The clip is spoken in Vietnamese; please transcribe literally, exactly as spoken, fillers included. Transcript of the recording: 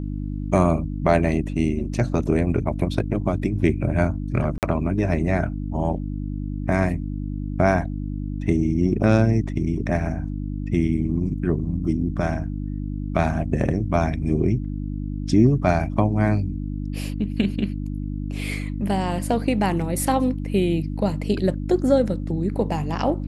Ờ, bài này thì chắc là tụi em được học trong sách giáo khoa tiếng Việt rồi ha. Rồi bắt đầu nói với thầy nha. Một, hai, ba. Thị ơi thị à, thị rụng bị bà, bà để bà ngửi, chứ bà không ăn. Và sau khi bà nói xong thì quả thị lập tức rơi vào túi của bà lão.